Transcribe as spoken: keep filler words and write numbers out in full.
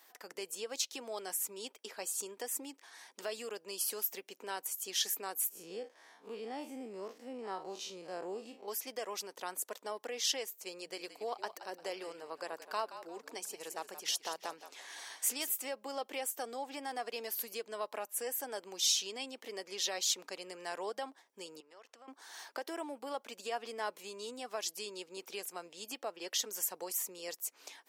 когда девочки Мона Смит и Хасинта Смит, двоюродные сестры пятнадцати и шестнадцати лет, были найдены мертвыми на обочине дороги после дорожно-транспортного происшествия недалеко от отдаленного городка Бург на северо-западе штата. Следствие было приостановлено на время судебного процесса над мужчиной, не принадлежащим коренным народам, ныне мертвым, которому было предъявлено обвинение в вождении в нетрезвом виде, повлекшем за собой смерть.